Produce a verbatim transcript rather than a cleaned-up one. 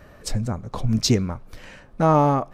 成长的空间嘛。那